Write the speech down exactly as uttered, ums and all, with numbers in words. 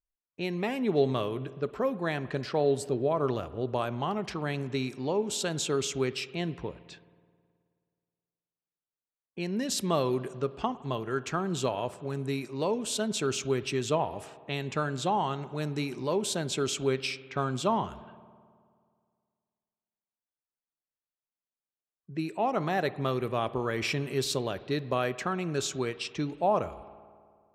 In manual mode, the program controls the water level by monitoring the low sensor switch input. In this mode, the pump motor turns off when the low sensor switch is off and turns on when the low sensor switch turns on. The automatic mode of operation is selected by turning the switch to auto.